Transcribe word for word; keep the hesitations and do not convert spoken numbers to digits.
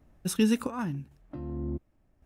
das Risiko ein.